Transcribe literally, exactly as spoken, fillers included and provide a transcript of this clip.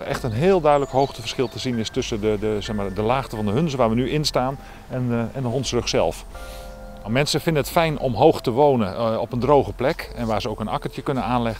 Echt een heel duidelijk hoogteverschil te zien is tussen de, de, zeg maar, de laagte van de Hunze waar we nu in staan en de, en de Hondsrug zelf. Mensen vinden het fijn om hoog te wonen uh, op een droge plek en waar ze ook een akkertje kunnen aanleggen.